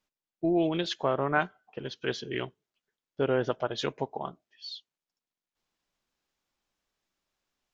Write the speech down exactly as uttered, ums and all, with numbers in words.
Hubo un Escuadrón A que les precedió, pero desapareció poco antes.